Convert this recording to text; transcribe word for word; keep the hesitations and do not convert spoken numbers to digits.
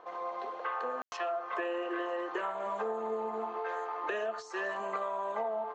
Ton chapelet d'amour berce nos